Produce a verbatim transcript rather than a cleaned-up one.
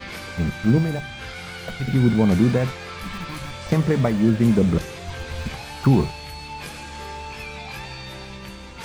in Lumina. If you would want to do that, simply by using the blend tool.